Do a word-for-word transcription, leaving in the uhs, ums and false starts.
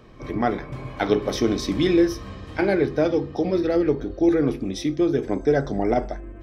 Guatemala. Agrupaciones civiles han alertado cómo es grave lo que ocurre en los municipios de frontera como Jalapa,